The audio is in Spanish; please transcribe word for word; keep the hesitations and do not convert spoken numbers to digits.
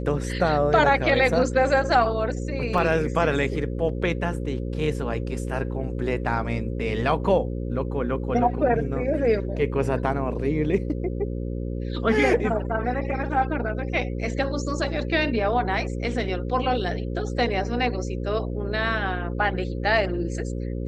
tostado de Para la que le cabeza. guste ese sabor, Para, sí, para sí, sí. elegir popetas de queso hay que estar completamente loco, loco, loco, De loco. Uy, no, acuerdísimo. qué cosa tan horrible. Oye, Y- pero también es que me estaba acordando que es que justo un señor que vendía bonais, el señor por los laditos tenía su negocito, una bandejita de dulces